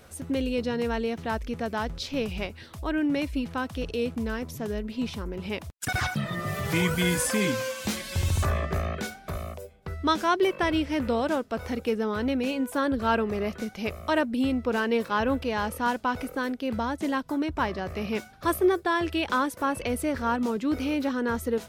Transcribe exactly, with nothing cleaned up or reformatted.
हिरासत में लिए जाने वाले अफराद की तादाद छह है और उनमें फीफा के एक नायब सदर भी शामिल हैं। बीबीसी माकाबिले तारीख़ दौर और पत्थर के ज़माने में इंसान गारों में रहते थे और अब भी इन पुराने गारों के आसार पाकिस्तान के बाज़ इलाकों में पाए जाते हैं। हसन अब्दाल के आसपास ऐसे गार मौजूद हैं जहां न सिर्फ